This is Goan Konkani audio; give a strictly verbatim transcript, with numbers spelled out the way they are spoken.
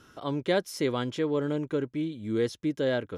अमक्याच सेवांचें वर्णन करपी यू.एस.पी. तयार कर.